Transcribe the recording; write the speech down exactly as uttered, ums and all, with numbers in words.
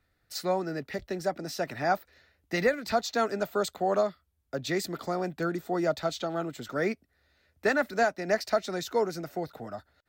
slow, and then they'd pick things up in the second half. They did have a touchdown in the first quarter, a Jason McClellan thirty-four-yard touchdown run, which was great. Then after that, their next touchdown they scored was in the fourth quarter.